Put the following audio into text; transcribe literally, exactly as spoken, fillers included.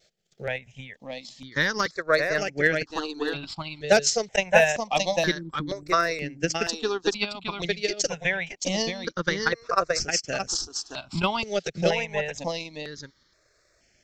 right here, right here. And I'd like to write down like where the claim is. is. That's something that, That's something I won't that get into I won't get in this particular video, particular but when video, you get to the very get to the end, very of, a end hypothesis of a hypothesis test, test, knowing what the claim, knowing what the claim is, and